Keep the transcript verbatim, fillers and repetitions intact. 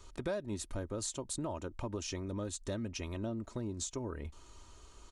The bad newspaper stops not at publishing the most damaging and unclean story.